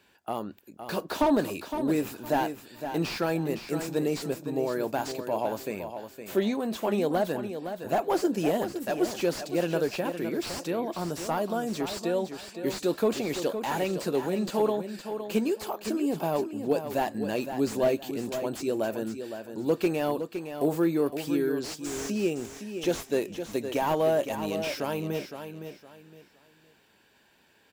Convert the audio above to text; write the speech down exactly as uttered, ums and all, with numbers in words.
um, cu culminate, culminate with that, with that enshrinement, enshrinement into the Naismith, into the Memorial, Naismith Basketball, Memorial Basketball Hall of Fame. For you in twenty eleven, twenty eleven that wasn't the that end. Wasn't that the was end. just that yet was another just chapter. Yet another you're chapter. Still you're on the sidelines. You're still, you're still, you're still coaching. You're still, you're still adding to the win total. total. Can you talk Can to me about to me what about that what night that was like was in like twenty eleven? Looking out, looking out over your over peers, your peers, seeing, seeing just the just the, the gala, the gala and the enshrinement. And the enshrinement.